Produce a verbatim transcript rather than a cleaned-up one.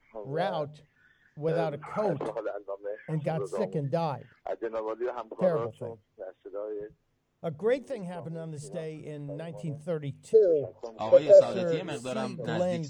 route without a coat and got sick and died. Terrible thing. A great thing happened on this day in nineteen thirty-two. Sir C. Glenn